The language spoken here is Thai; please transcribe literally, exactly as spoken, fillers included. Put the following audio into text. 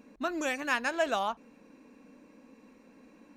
มันเหมือนขนาดนั้นเลยเหรอ